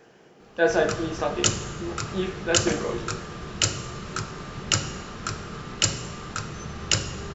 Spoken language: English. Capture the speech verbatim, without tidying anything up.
That's like me starting. If let's say bro.